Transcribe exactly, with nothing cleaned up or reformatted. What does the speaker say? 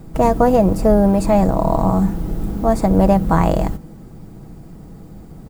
แกก็เห็นชื่อไม่ใช่หรอว่าฉันไม่ได้ไปอ่ะ